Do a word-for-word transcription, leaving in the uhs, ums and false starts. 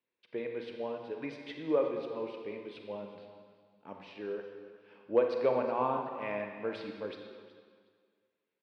famous ones, at least two of his most famous ones, I'm sure. What's Going On and Mercy, Mercy.